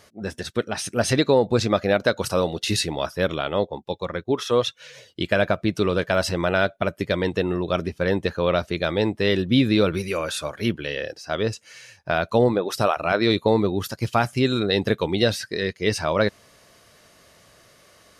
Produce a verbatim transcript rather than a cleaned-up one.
después, la, la serie, como puedes imaginarte, ha costado muchísimo hacerla, ¿no? Con pocos recursos y cada capítulo de cada semana prácticamente en un lugar diferente geográficamente. El vídeo, el vídeo es horrible, ¿sabes? Uh, cómo me gusta la radio y cómo me gusta, qué fácil, entre comillas, que, que es ahora.